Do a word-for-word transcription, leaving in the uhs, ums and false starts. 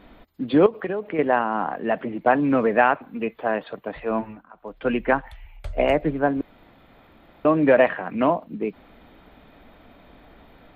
Yo creo que la, la principal novedad de esta exhortación apostólica es principalmente de orejas, ¿no? De